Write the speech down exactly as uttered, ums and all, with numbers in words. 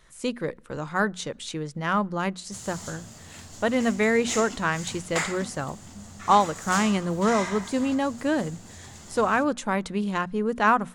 secret for the hardships she was now obliged to suffer. But in a very short time she said to herself, "All the crying in the world will do me no good, so I will try to be happy without a